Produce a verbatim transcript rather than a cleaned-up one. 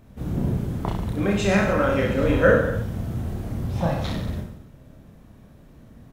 What makes you happy around here, Joe? You hurt? Thanks.